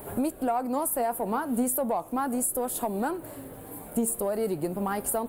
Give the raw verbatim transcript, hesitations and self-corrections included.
Mitt lag nå ser jeg for meg, de står bak meg, de står sammen, de står i ryggen på meg, ikke sant?